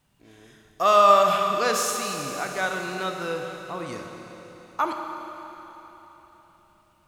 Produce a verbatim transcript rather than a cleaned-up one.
Uh, let's see. I got another. Oh yeah. I'm.